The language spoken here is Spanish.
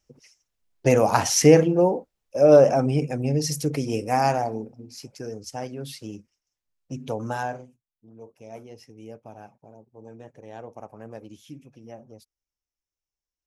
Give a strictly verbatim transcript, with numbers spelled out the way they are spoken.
pero hacerlo, eh, a mí, a mí a veces tengo que llegar al, al sitio de ensayos y, y tomar lo que haya ese día para, para ponerme a crear o para ponerme a dirigir, porque ya, ya